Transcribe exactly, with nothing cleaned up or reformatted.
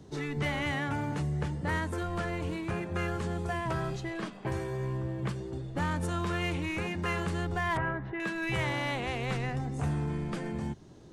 too damn. That's the way he feels about you. That's the way he feels about you, yes.